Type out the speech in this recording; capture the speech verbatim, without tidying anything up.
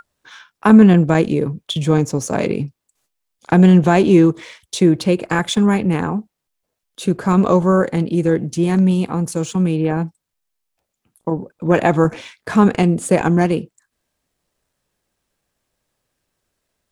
I'm gonna invite you to join Soulciety. I'm gonna invite you to take action right now, to come over and either D M me on social media or whatever, come and say, I'm ready.